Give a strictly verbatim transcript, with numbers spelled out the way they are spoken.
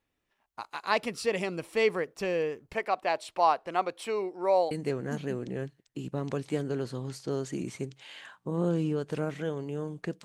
I consider him the favorite to pick up that spot, the number two role. De una reunión y van volteando los ojos todos y dicen, ¡ay, otra reunión! ¿Qué